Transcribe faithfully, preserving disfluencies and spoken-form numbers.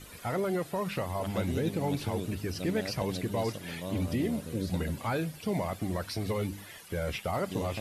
Erlanger Forscher haben ein weltraumtaugliches Gewächshaus gebaut, in dem oben im All Tomaten wachsen sollen. Der Start war